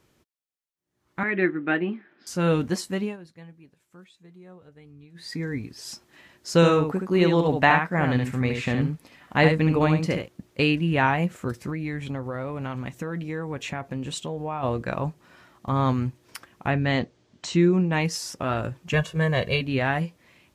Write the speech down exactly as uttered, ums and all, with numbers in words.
Alright everybody, so this video is going to be the first video of a new series. So quickly a little background information. I've been going to A D I for three years in a row, and on my third year, which happened just a while ago, um, I met two nice uh, gentlemen at A D I,